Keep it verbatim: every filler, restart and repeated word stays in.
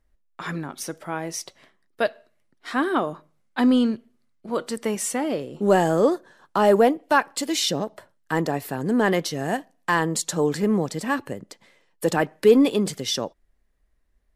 I'm not surprised. But how? I mean, what did they say? Well, I went back to the shop and I found the manager and told him what had happened, that I'd been into the shop